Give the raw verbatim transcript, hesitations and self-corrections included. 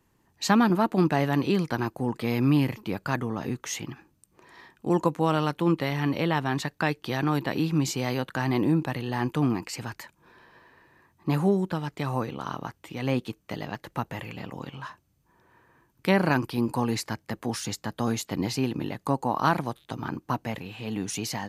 Saman vapunpäivän iltana kulkee Mirtia kadulla yksin. Ulkopuolella tuntee hän elävänsä kaikkia noita ihmisiä, jotka hänen ympärillään tungeksivat. Ne huutavat ja hoilaavat ja leikittelevät paperileluilla. Kerrankin kolistatte pussista toistenne silmille koko arvottoman paperihely sisältö.